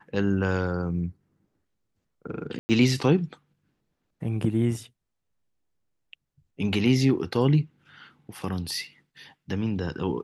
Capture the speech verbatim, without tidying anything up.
ال- آم، انجليزي طيب. انجليزي. انجليزي وايطالي وفرنسي. ده مين ده؟